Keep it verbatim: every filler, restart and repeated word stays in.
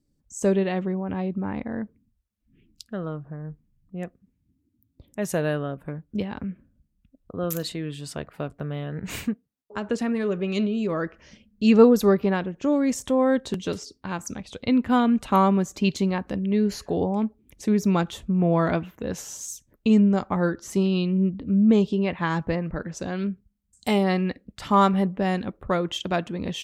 So did everyone I admire. I love her. Yep. I said I love her. Yeah. I love that she was just like, fuck the man. At the time they were living in New York, Eva was working at a jewelry store to just have some extra income. Tom was teaching at the new school. So he was much more of this in the art scene, making it happen person. And Tom had been approached about doing a